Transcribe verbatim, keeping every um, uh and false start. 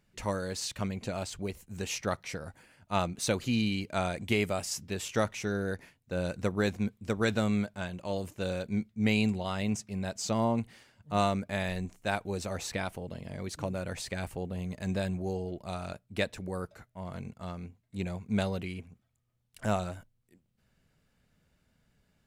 Taurus coming to us with the structure. Um, so he uh, gave us the structure, the the rhythm, the rhythm, and all of the m- main lines in that song, um, and that was our scaffolding. I always call that our scaffolding, and then we'll uh, get to work on um, you know melody. Uh,